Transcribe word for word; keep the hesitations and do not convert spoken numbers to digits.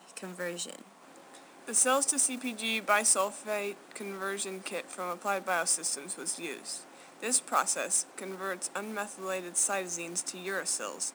conversion. The cells to C P G bisulfite conversion kit from Applied Biosystems was used. This process converts unmethylated cytosines to uracils,